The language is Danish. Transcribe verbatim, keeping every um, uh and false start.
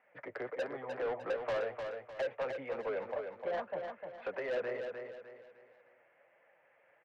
Vi skal købe alle millioner gaver på Black Friday. Alle strategierne går hjemme. Ja, okay. Så det er det.